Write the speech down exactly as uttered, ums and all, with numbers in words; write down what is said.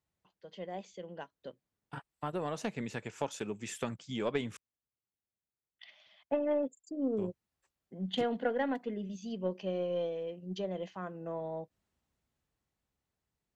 C'è da essere un gatto. Ah, Madonna, lo sai che mi sa che forse l'ho visto anch'io? Vabbè, in Eh sì, foto. c'è un programma televisivo che in genere fanno